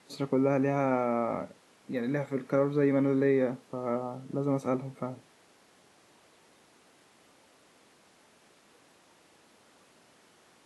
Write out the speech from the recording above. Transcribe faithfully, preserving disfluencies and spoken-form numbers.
مصر كلها ليها يعني ليها في القرار زي ما انا ليا، فلازم اسألهم فعلا.